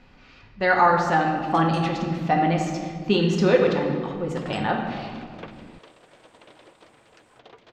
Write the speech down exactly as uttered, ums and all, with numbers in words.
There are some fun, interesting feminist themes to it, which I'm always a fan of.